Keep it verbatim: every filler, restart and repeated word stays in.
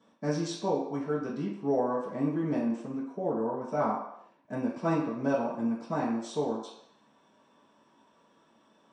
As he spoke, we heard the deep roar of angry men from the corridor without, and the clank of metal and the clang of swords.